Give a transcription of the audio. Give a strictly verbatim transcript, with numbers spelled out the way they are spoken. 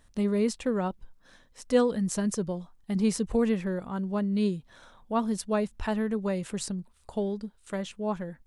They raised her up, still insensible, and he supported her on one knee, while his wife pattered away for some cold, fresh water.